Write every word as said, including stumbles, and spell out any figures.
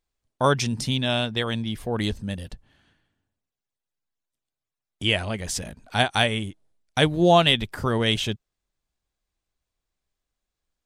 Argentina there in the fortieth minute. Yeah, like I said, I I, I wanted Croatia